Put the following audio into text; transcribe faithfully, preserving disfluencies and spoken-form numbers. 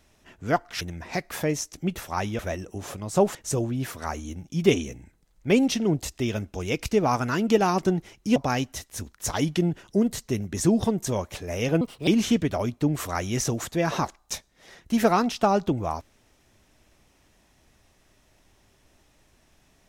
Workshop in einem Hackfest mit freier, quelloffener Software sowie freien Ideen. Menschen und deren Projekte waren eingeladen, ihre Arbeit zu zeigen und den Besuchern zu erklären, welche Bedeutung freie Software hat. Die Veranstaltung war